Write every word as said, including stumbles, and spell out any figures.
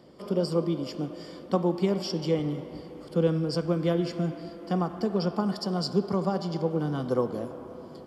które zrobiliśmy. To był pierwszy dzień, w którym zagłębialiśmy temat tego, że Pan chce nas wyprowadzić w ogóle na drogę.